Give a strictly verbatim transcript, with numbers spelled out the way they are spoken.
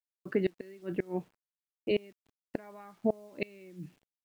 lo que yo te digo, yo eh, trabajo eh,